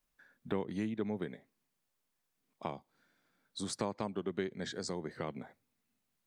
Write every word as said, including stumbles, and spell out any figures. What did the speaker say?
do její domoviny a zůstal tam do doby, než Ezau vychladne.